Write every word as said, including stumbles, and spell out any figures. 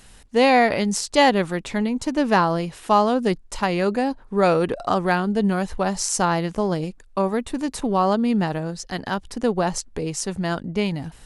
There, instead of returning to the valley, follow the Tioga Road around the northwest side of the lake, over to the Tuolumne Meadows, and up to the west base of Mount Daniff.